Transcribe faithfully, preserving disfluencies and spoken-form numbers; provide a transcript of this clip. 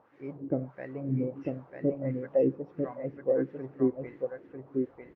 It compelling makes advertisers from advertisers from failure.